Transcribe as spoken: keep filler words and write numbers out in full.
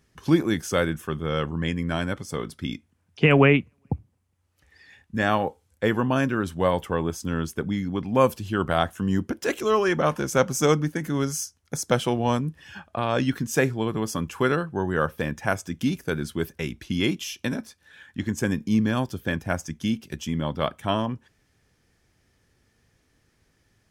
completely excited for the remaining nine episodes, Pete. Can't wait. Now, a reminder as well to our listeners that we would love to hear back from you, particularly about this episode. We think it was a special one. Uh, you can say hello to us on Twitter, where we are Fantastic Geek. That is with a P H in it. You can send an email to fantastic geek at gmail dot com.